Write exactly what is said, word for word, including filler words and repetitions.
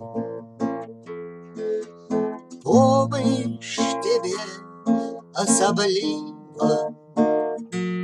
Помощь тебе особливо